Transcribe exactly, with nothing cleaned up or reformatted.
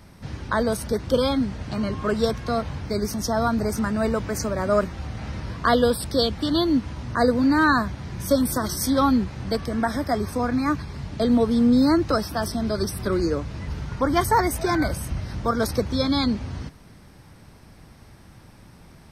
a los que creen en el proyecto del licenciado Andrés Manuel López Obrador, a los que tienen alguna sensación de que en Baja California el movimiento está siendo destruido. Por ya sabes quiénes, por los que tienen